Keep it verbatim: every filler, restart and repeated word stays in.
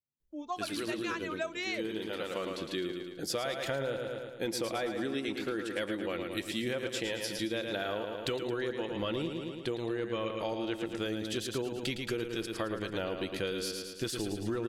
It's really good and kind of fun to do. And so I kind of, and so I really encourage everyone, if you have a chance to do that now, don't worry about money, don't worry about all the different things, just go get good at this part of it now, because this will really